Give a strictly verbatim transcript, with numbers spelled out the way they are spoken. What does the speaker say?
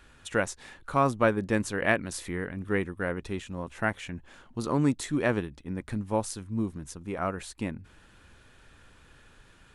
Stress, caused by the denser atmosphere and greater gravitational attraction, was only too evident in the convulsive movements of the outer skin.